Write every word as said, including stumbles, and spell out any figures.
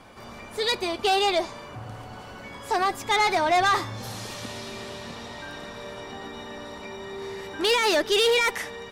全て受け入れる。その力で俺は未来を切り開く。